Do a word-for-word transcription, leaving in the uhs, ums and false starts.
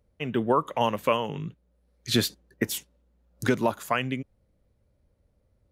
to work on a phone. It's just, it's good luck finding